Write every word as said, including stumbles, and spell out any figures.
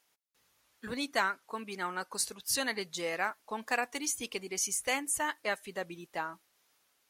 L'unità combina una costruzione leggera con caratteristiche di resistenza e affidabilità.